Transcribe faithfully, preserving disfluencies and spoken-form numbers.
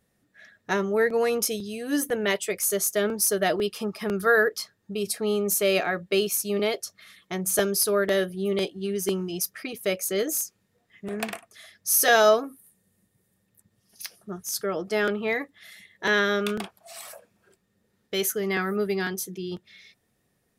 Um, we're going to use the metric system so that we can convert between, say, our base unit and some sort of unit using these prefixes. Okay. So let's scroll down here. Um, basically now we're moving on to the